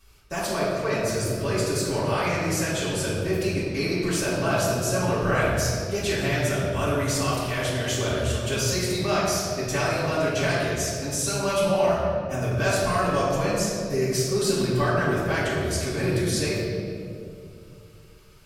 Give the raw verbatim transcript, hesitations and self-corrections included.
That's why Quince is the place to score high-end essentials at fifty to eighty percent less than similar brands. Get your hands on buttery soft cashmere sweaters from just sixty bucks, Italian leather jackets, and so much more. And the best part about Quince, they exclusively partner with factories committed to safe